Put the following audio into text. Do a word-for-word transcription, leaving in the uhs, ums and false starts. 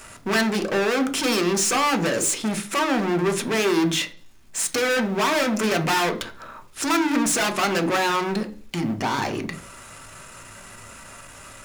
When the old king saw this, he foamed with rage, stared wildly about, flung himself on the ground, and died.